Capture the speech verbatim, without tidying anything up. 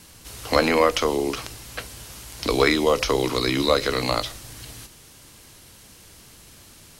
when you are told, the way you are told, whether you like it or not.